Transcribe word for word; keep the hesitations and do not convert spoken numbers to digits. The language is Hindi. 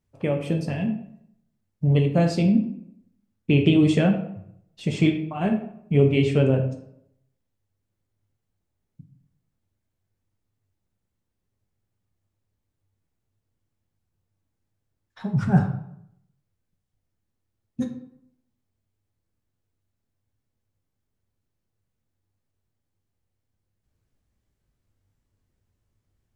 आपके ऑप्शंस हैं मिल्खा सिंह, पीटी उषा, सुशील कुमार, योगेश्वर दत्त।